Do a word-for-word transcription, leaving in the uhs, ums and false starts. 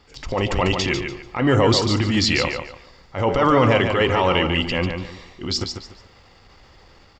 twenty twenty-two. I'm your host, Lou DiVizio. I hope everyone had a great holiday weekend. It was the